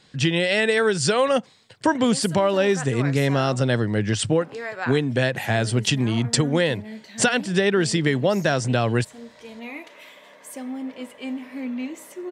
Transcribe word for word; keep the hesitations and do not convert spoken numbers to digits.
Virginia, and Arizona. From boosted parlays to in-game odds on every major sport, WynnBET has what you need to win. Sign up today to receive a one thousand dollars risk. Someone is in her new suite.